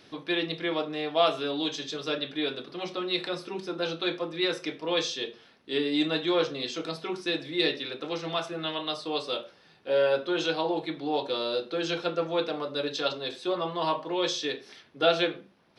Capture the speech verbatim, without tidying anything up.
Переднеприводные вазы лучше, чем заднеприводные, потому что у них конструкция даже той подвески проще и надежнее, что конструкция двигателя, того же масляного насоса, той же головки блока, той же ходовой там однорычажной, все намного проще. Даже